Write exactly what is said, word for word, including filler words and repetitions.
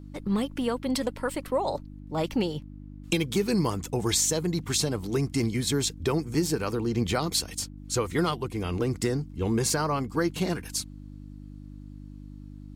that might be open to the perfect role, like me. In a given month, over seventy percent of LinkedIn users don't visit other leading job sites. So if you're not looking on LinkedIn, you'll miss out on great candidates